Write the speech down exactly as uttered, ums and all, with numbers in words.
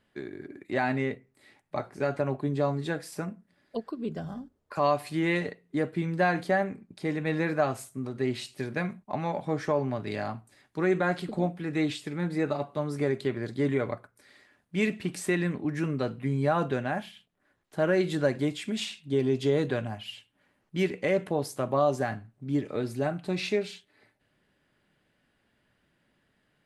Ee, yani bak zaten okuyunca anlayacaksın. Oku bir daha. Kafiye yapayım derken kelimeleri de aslında değiştirdim ama hoş olmadı ya. Burayı belki komple değiştirmemiz ya da atmamız gerekebilir. Geliyor bak. Bir pikselin ucunda dünya döner, tarayıcıda geçmiş geleceğe döner. Bir e-posta bazen bir özlem taşır.